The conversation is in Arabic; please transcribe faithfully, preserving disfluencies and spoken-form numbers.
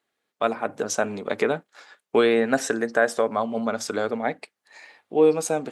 ولا حد مثلا يبقى كده، ونفس اللي انت عايز تقعد معاهم هم نفس اللي هيقعدوا معاك. ومثلا